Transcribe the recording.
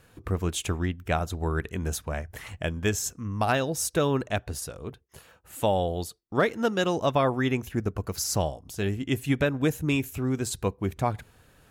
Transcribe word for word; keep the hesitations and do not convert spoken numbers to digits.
Privileged to read God's word in this way. And this milestone episode falls right in the middle of our reading through the book of Psalms. And if you've been with me through this book, we've talked